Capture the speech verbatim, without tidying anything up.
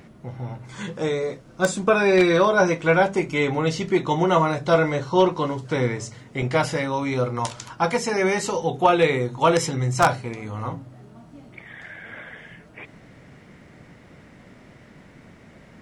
Uh-huh. eh, hace un par de horas declaraste que municipio y comunas van a estar mejor con ustedes en casa de gobierno. ¿A qué se debe eso o cuál es, cuál es el mensaje, digo, no?